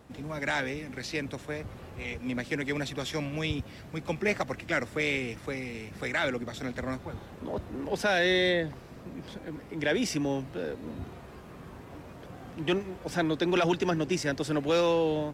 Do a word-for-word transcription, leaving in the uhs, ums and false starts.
Continúa grave, recién fue, eh, me imagino que es una situación muy, muy compleja porque claro, fue, fue, fue grave lo que pasó en el terreno de juego. No, o sea, eh, gravísimo. Yo, o sea, no tengo las últimas noticias, entonces no puedo...